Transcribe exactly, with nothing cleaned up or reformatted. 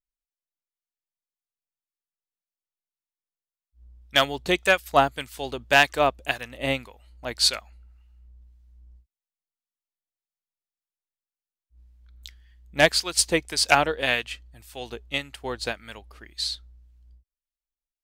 Now we'll take that flap and fold it back up at an angle, like so. Next, let's take this outer edge and fold it in towards that middle crease.